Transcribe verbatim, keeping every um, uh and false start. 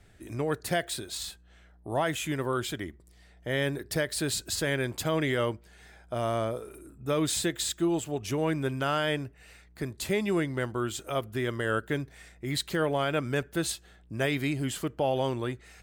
North Texas, Rice University, and Texas San Antonio. Uh, those six schools will join the nine continuing members of the American. East Carolina, Memphis, Navy, who's football only,